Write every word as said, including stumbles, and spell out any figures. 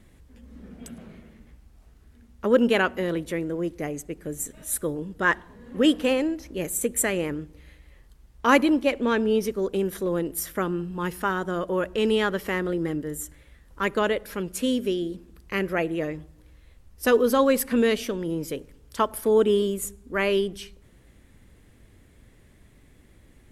I wouldn't get up early during the weekdays because of school, but weekend, yes, six a.m. I didn't get my musical influence from my father or any other family members. I got it from T V and radio. So it was always commercial music, top forties, rage,